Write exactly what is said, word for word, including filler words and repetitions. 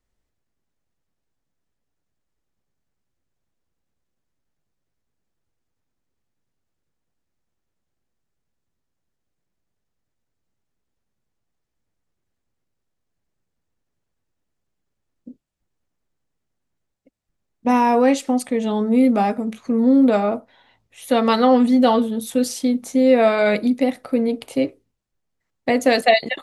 Bah ouais, je pense que j'en ai, bah, comme tout le monde. Euh, ça, maintenant, on vit dans une société euh, hyper connectée. En fait, ça, ça veut dire